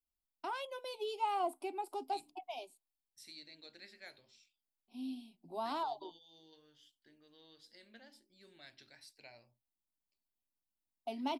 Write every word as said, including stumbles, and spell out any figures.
¡Ay, no me digas! ¿Qué mascotas Sí, tienes? sí, tengo tres gatos. Tengo ¡Guau! dos, tengo dos hembras y un macho castrado. El